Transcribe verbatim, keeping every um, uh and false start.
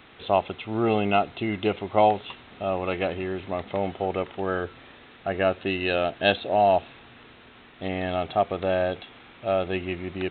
this off. It's really not too difficult. Uh, what I got here is my phone pulled up where I got the uh, S off, and on top of that, uh, they give you the